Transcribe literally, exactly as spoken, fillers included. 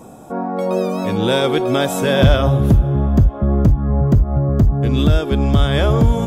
In love with myself, in love with my own